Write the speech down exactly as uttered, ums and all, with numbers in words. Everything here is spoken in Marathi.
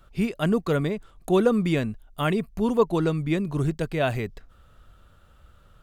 ही अनुक्रमे कोलंबियन आणि पूर्व कोलंबियन गृहीतके आहेत.